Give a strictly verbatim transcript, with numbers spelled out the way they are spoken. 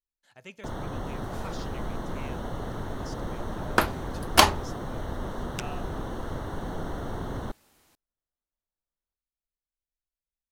I think there's probably a cautionary tale in the story of this um,